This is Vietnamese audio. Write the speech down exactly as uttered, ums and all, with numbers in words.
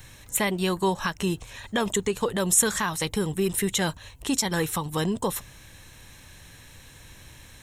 San Diego, Hoa Kỳ, đồng chủ tịch hội đồng sơ khảo giải thưởng VinFuture khi trả lời phỏng vấn của